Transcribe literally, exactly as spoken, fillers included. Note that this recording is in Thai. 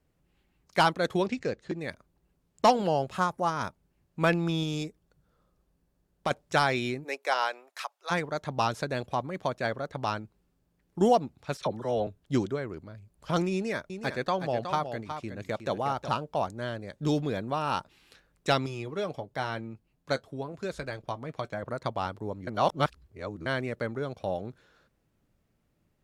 การประท้วงที่เกิดขึ้นเนี่ยต้องมองภาพว่ามันมีปัจจัยในการขับไล่รัฐบาลแสดงความไม่พอใจรัฐบาลร่วมผสมโรงอยู่ด้วยหรือไม่ครั้งนี้เนี่ยอาจจะต้องมองภาพกันอีกทีนะครับแต่ว่าครั้งก่อนหน้าเนี่ยดูเหมือนว่าจะมีเรื่องของการประท้วงเพื่อแสดงความไม่พอใจรัฐบาลรวมอยู่เนาะเดี๋ยวหน้าเนี่ยเป็นเรื่องของ